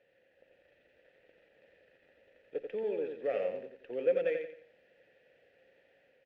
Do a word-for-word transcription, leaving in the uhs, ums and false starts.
The tool is ground to eliminate